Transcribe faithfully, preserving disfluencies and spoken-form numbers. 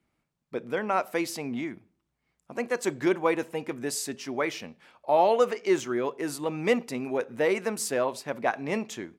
but they're not facing you. I think that's a good way to think of this situation. All of Israel is lamenting what they themselves have gotten into.